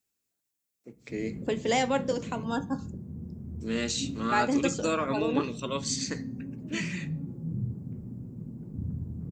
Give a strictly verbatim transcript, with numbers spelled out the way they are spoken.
اوكي. فلفلايه برضو وتحمرها. ماشي، ما بعدين تقولي تسلق خضار عموما المكرونه. وخلاص.